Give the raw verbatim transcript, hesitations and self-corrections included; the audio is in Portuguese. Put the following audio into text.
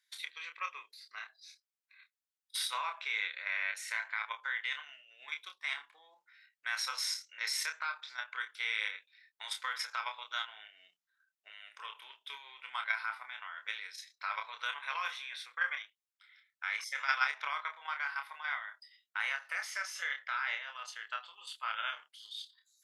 tipos de produtos, né? Só que é, você acaba perdendo muito tempo nessas, nesses setups, né? Porque vamos supor que você estava rodando um, um produto de uma garrafa menor, beleza. Estava rodando um reloginho super bem. Aí você vai lá e troca para uma garrafa maior. Aí até se acertar ela, acertar todos os parâmetros,